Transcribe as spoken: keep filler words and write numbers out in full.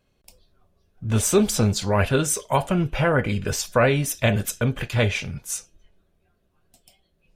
The Simpsons writers often parody this phrase and its implications.